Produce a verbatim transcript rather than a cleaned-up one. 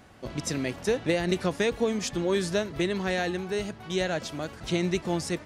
bitirmekti ve hani kafaya koymuştum. O yüzden benim hayalimde hep bir yer açmak, kendi konsept